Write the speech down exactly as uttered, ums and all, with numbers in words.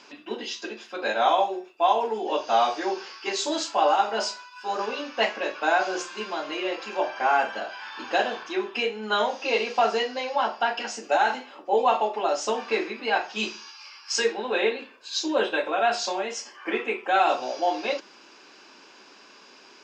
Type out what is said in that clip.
do Distrito Federal, Paulo Otávio, que suas palavras foram interpretadas de maneira equivocada e garantiu que não queria fazer nenhum ataque à cidade ou à população que vive aqui. Segundo ele, suas declarações criticavam o momento